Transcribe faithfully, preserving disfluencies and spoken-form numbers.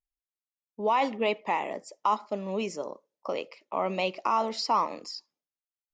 Wild grey parrots often whistle, click, or make other sounds.